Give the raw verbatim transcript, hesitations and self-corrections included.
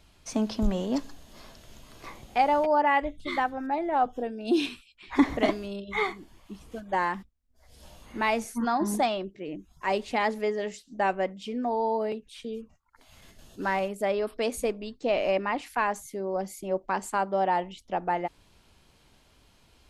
cinco e meia. Era o horário que dava melhor para mim, para mim estudar. Mas não uhum. sempre. Aí tinha, às vezes eu estudava de noite, mas aí eu percebi que é, é mais fácil assim eu passar do horário de trabalhar.